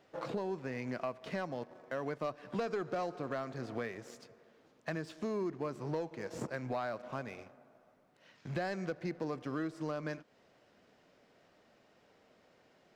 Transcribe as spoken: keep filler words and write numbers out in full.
clothing of camel hair with a leather belt around his waist, and his food was locusts and wild honey. Then the people of Jerusalem and